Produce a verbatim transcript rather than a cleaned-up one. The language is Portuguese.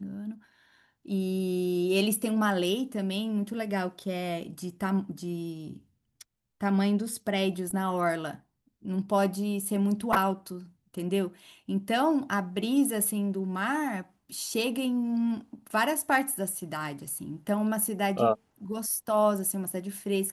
me engano. E eles têm uma lei também muito legal, que é de, tam de tamanho dos prédios na orla. Não pode ser muito alto, entendeu? Então, a brisa, assim, do mar chega em várias partes da cidade, assim. Então, uma cidade Ah, gostosa, assim, uma cidade fresca.